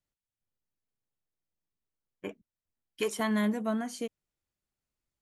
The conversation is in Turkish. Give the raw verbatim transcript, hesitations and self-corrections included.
E, Geçenlerde bana şey